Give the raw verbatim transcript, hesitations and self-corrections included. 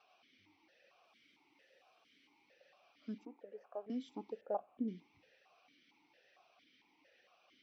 Хочу тебе сказать, что ты картун.